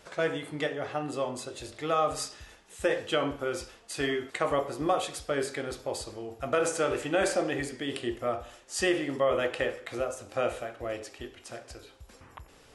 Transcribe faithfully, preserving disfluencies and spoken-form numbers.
Clothing you can get your hands on, such as gloves, thick jumpers, to cover up as much exposed skin as possible. And better still, if you know somebody who's a beekeeper, see if you can borrow their kit, because that's the perfect way to keep protected.